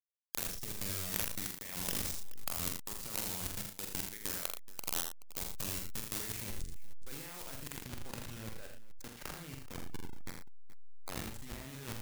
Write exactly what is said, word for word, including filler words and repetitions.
has taken around three families um, for several months until they can figure out some information. But now I think it's important to note that the turning point um, is the end of